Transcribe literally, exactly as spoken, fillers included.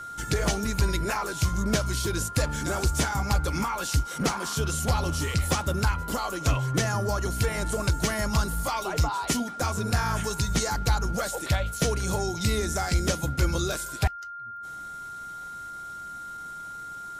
They don't even acknowledge you, you never should've stepped. Now it's time I demolish you. Mama should've swallowed you. Father not proud of you. Now all your fans on the gram unfollow you. two thousand nine was the year I got arrested. forty whole years I ain't never been molested.